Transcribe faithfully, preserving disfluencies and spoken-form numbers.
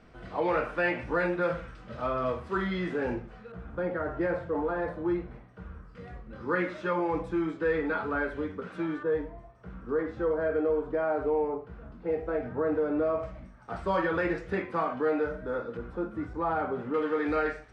I want to thank Brenda uh, Freeze and thank our guests from last week. Great show on Tuesday, not last week, but Tuesday. Great show having those guys on. Can't thank Brenda enough. I saw your latest TikTok, Brenda. The, the Tootsie Slide was really, really nice.